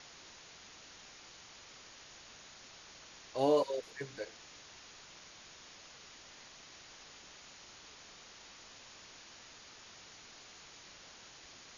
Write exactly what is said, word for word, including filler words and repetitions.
آه، آه، فهمتك.